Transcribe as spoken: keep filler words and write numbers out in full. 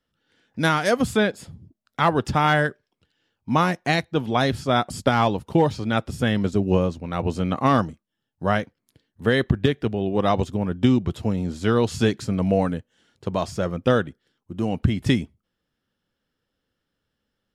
Now, ever since I retired, my active lifestyle, of course, is not the same as it was when I was in the Army, right? Very predictable what I was going to do between zero six in the morning to about seven thirty. We're doing P T.